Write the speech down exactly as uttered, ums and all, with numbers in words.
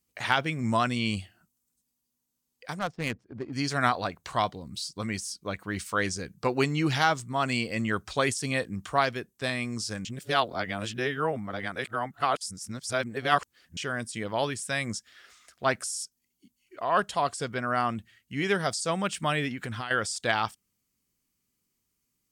having money, I'm not saying it, th- these are not like problems. Let me s- like rephrase it. But when you have money and you're placing it in private things and insurance, you have all these things, like s- our talks have been around, you either have so much money that you can hire a staff